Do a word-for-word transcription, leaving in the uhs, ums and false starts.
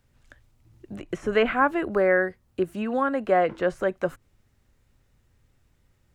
th- so they have it where if you want to get just like the